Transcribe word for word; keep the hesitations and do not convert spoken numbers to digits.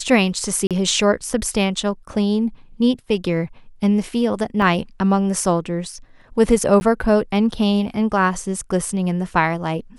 strange to see his short, substantial, clean, neat figure in the field at night among the soldiers, with his overcoat and cane and glasses glistening in the firelight.